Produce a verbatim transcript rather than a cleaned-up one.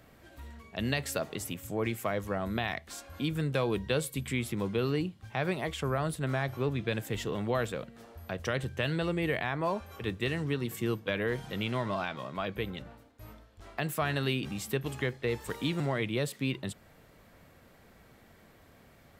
And next up is the forty-five round mags. Even though it does decrease the mobility, having extra rounds in the mag will be beneficial in Warzone. I tried the ten millimeter ammo, but it didn't really feel better than the normal ammo in my opinion. And finally, the stippled grip tape for even more A D S speed and